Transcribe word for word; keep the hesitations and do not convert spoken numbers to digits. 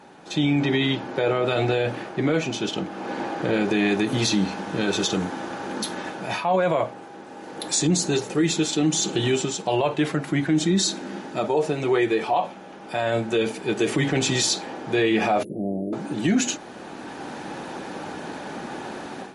Seem to be better than the immersion system, uh, the, the easy uh, system. However, since the three systems uses a lot different frequencies, uh, both in the way they hop and the, the frequencies they have used,